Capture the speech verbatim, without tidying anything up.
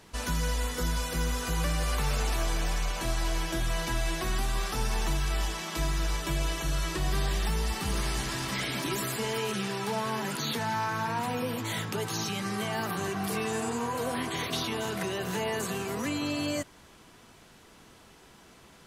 Sugar, there's a reason.